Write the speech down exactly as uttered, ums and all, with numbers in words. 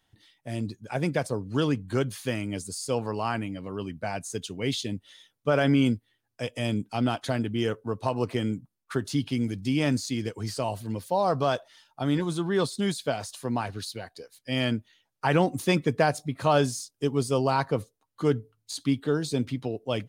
And I think that's a really good thing as the silver lining of a really bad situation. But I mean, and I'm not trying to be a Republican critiquing the D N C that we saw from afar, but I mean, it was a real snooze fest from my perspective. And I don't think that that's because it was a lack of good speakers and people like